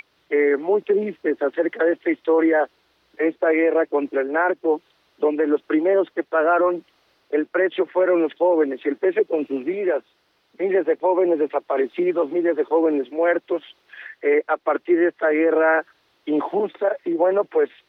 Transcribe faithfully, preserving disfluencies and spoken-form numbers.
eh, muy tristes acerca de esta historia, de esta guerra contra el narco, donde los primeros que pagaron el precio fueron los jóvenes, y el precio con sus vidas, miles de jóvenes desaparecidos, miles de jóvenes muertos, eh, a partir de esta guerra injusta. Y bueno, pues